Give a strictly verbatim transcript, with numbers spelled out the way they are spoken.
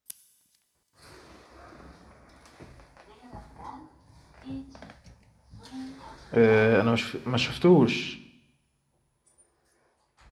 آه، انا مش ما شفتوش.